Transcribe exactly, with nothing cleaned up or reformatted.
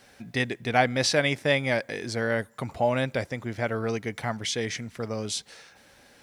Did did I miss anything? Uh, is there a component? I think we've had a really good conversation for those